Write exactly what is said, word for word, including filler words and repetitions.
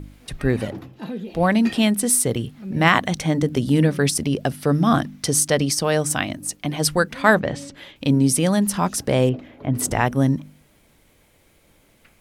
to prove it. Oh, yeah. Born in Kansas City, Matt attended the University of Vermont to study soil science and has worked harvests in New Zealand's Hawke's Bay and Staglin.